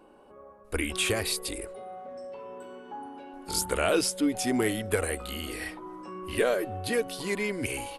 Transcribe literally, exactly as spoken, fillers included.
Причастие. Здравствуйте, мои дорогие! Я дед Еремей.